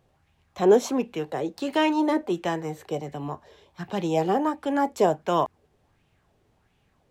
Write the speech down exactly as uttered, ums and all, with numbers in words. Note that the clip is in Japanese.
楽しみっていうか生きがいになっていたんですけれども、やっぱりやらなくなっちゃうと